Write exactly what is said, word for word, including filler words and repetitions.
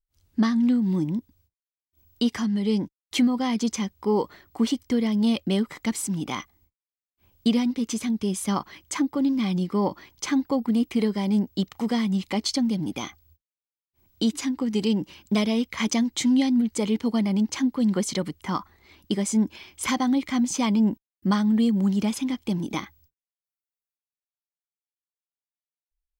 망루문. 이 건물은 규모가 아주 작고 고식도량에 매우 가깝습니다. 이러한 배치 상태에서 창고는 아니고 창고군에 들어가는 입구가 아닐까 추정됩니다. 이 창고들은 나라의 가장 중요한 물자를 보관하는 창고인 것으로부터 이것은 사방을 감시하는 망루의 문이라 생각됩니다.